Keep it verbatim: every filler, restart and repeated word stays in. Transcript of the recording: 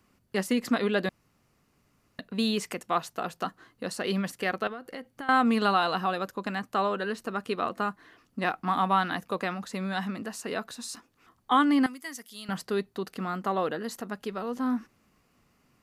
Ja siksi mä yllätyin viisikymmentä vastausta, jossa ihmiset kertoivat, että millä lailla he olivat kokeneet taloudellista väkivaltaa. Ja mä avaan näitä kokemuksia myöhemmin tässä jaksossa. Anniina, miten sä kiinnostuit tutkimaan taloudellista väkivaltaa?